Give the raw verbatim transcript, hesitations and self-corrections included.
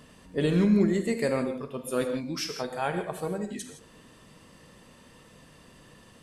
e le nummuliti, che erano dei protozoi con guscio calcareo a forma di disco.